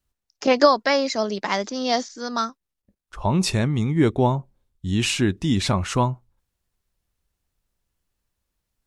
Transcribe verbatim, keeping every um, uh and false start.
可以给我背一首李白的《静夜思》吗？床前明月光，疑是地上霜。